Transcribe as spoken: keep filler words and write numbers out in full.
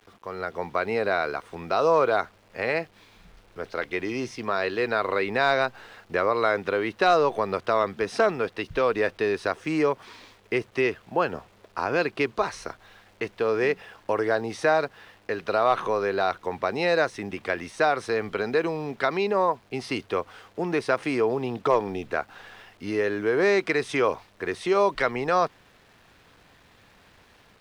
con la compañera, la fundadora, ¿eh? nuestra queridísima Elena Reinaga, de haberla entrevistado cuando estaba empezando esta historia, este desafío, este, bueno, a ver qué pasa, esto de organizar el trabajo de las compañeras, sindicalizarse, emprender un camino, insisto, un desafío, una incógnita. Y el bebé creció, creció, caminó,